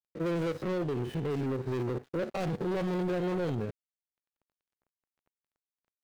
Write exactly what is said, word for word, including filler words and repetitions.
organizasyon olduğu için elli dokuz elli dokuz. Aynı kullanmanın bir anlamı olmuyor.